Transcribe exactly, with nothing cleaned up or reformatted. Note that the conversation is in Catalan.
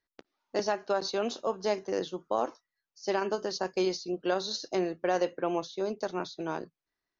Les actuacions objecte de suport seran totes aquelles incloses en el Pla de Promoció Internacional.